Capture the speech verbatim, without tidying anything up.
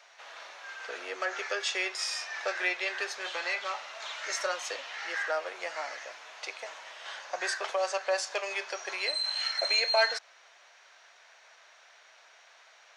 तो ये multiple shades का ग्रेडियंट इसमें बनेगा, इस तरह से ये फ्लावर यहाँ आएगा। ठीक है, अब इसको थोड़ा सा प्रेस करूँगी तो फिर ये, अभी ये पार्ट